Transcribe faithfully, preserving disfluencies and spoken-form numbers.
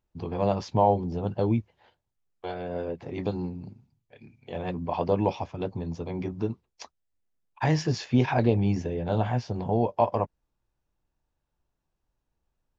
ده كمان انا اسمعه من زمان قوي. آه، تقريبا يعني بحضر له حفلات من زمان جدا. حاسس فيه حاجة ميزة، يعني انا حاسس ان هو اقرب.